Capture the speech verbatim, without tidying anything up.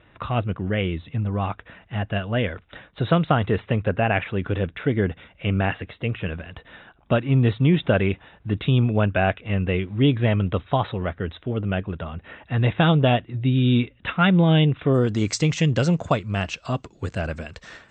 cosmic rays in the rock at that layer. So some scientists think that that actually could have triggered a mass extinction event. But in this new study, the team went back and they re-examined the fossil records for the megalodon, and they found that the timeline for the extinction doesn't quite match up with that event.